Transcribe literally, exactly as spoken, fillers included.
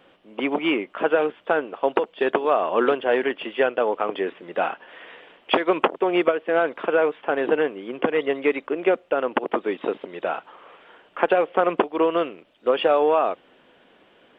미국이 카자흐스탄 헌법 제도와 언론 자유를 지지한다고 강조했습니다. 최근 폭동이 발생한 카자흐스탄에서는 인터넷 연결이 끊겼다는 보도도 있었습니다. 카자흐스탄은 북으로는 러시아와